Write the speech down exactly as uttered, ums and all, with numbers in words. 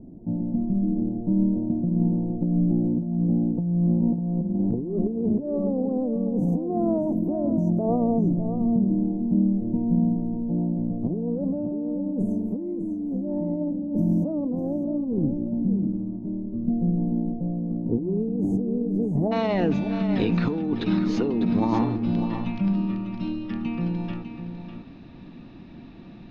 Has a coat so warm.